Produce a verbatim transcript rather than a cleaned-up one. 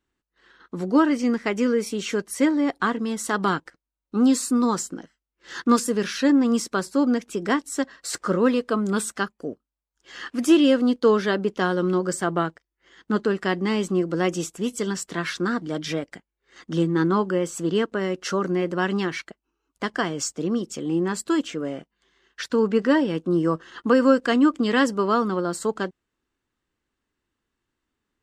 В городе находилась еще целая армия собак, несносных, но совершенно не способных тягаться с кроликом на скаку. В деревне тоже обитало много собак, но только одна из них была действительно страшна для Джека. Длинноногая, свирепая черная дворняжка, такая стремительная и настойчивая, что, убегая от нее, боевой конек не раз бывал на волосок от